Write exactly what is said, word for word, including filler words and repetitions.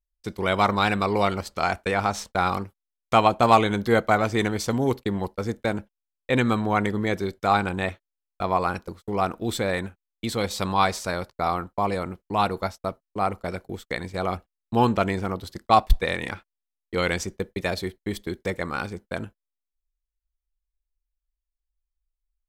se tulee varmaan enemmän luonnostaan, että jahas, tämä on tav- tavallinen työpäivä siinä, missä muutkin, mutta sitten enemmän mua niin kuin mietityttää aina ne tavallaan, että kun sulla on usein isoissa maissa, jotka on paljon laadukasta, laadukkaita kuskeja, niin siellä on monta niin sanotusti kapteenia, joiden sitten pitäisi pystyä tekemään sitten